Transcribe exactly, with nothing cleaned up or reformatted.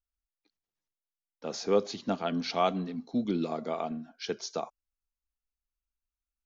Das hört sich nach einem Schaden im Kugellager an, schätzte